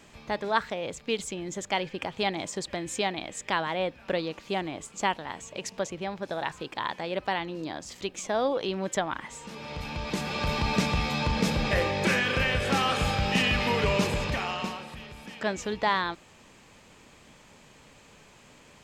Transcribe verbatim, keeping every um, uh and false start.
Tatuajes, piercings, escarificaciones, suspensiones, cabaret, proyecciones, charlas, exposición fotográfica, taller para niños, freak show y mucho más. Consulta